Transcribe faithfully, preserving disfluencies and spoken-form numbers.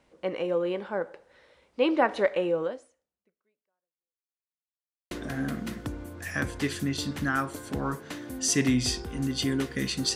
an Aeolian harp, named after Aeolus. Um, have definitions now for cities in the geolocation